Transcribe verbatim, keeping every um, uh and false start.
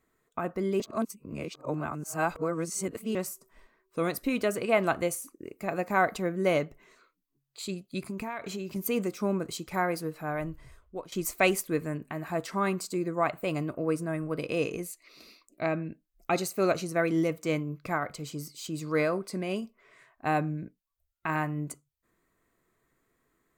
I believe on English or answer, whereas just Florence Pugh does it again, like this. The character of Lib, she you can carry, she, you can see the trauma that she carries with her and what she's faced with, and, and her trying to do the right thing and not always knowing what it is. Um, I just feel like she's a very lived in character. She's she's real to me, um, and